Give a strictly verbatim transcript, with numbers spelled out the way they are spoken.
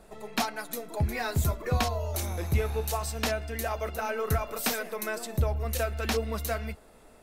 Con ganas de un comienzo, bro. El tiempo pasa lento y la verdad lo represento. Me siento contento, el humo está en mi